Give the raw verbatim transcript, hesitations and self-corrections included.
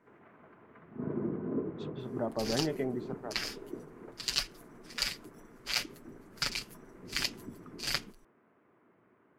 Seberapa banyak yang diserap?